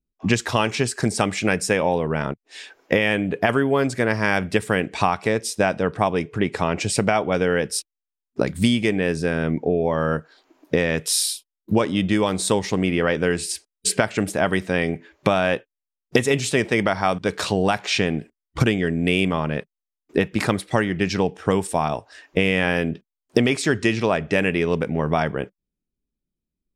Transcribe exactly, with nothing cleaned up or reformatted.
just conscious consumption, I'd say, all around. And everyone's going to have different pockets that they're probably pretty conscious about, whether it's like veganism or it's what you do on social media, right? There's spectrums to everything, but it's interesting to think about how the collection, putting your name on it, it becomes part of your digital profile, and it makes your digital identity a little bit more vibrant.